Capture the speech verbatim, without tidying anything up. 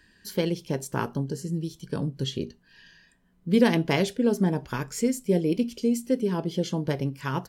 Das Fälligkeitsdatum, das ist ein wichtiger Unterschied. Wieder ein Beispiel aus meiner Praxis. Die Erledigtliste, die habe ich ja schon bei den K A